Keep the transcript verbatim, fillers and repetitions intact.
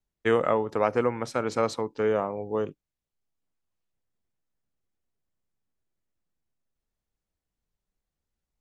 او تبعت لهم مثلا رسالة صوتية على الموبايل.